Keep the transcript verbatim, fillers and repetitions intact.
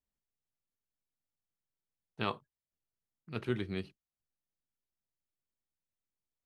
Ja, natürlich nicht.